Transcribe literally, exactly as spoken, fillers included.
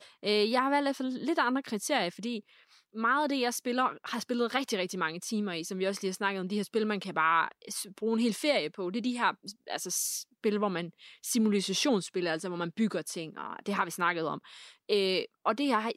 Øh, jeg har valgt efter lidt andre kriterier, fordi meget af det, jeg spiller, har spillet rigtig, rigtig mange timer i, som vi også lige har snakket om, de her spil, man kan bare bruge en hel ferie på. Det er de her altså, spil, hvor man simulationsspil, altså hvor man bygger ting, og det har vi snakket om. Øh, og det, jeg